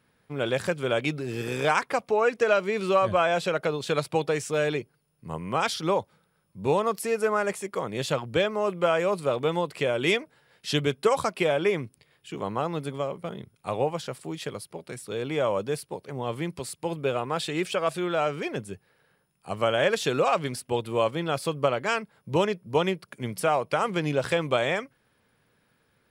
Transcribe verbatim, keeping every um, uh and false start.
ללכת ולהגיד, רק הפועל תל אביב זו הבעיה של הכדור, של הספורט הישראלי. ממש לא. בואו נוציא את זה מהלקסיקון. יש הרבה מאוד בעיות והרבה מאוד קהלים, שבתוך הקהלים, שוב, אמרנו את זה כבר הרבה פעמים, הרוב השפוי של הספורט הישראלי, האוהדי ספורט, הם אוהבים פה ספורט ברמה שאי אפשר אפילו להבין את זה. אבל האלה שלא אוהבים ספורט ואוהבים לעשות בלגן, בואו בוא נמצא אותם ונלחם בהם.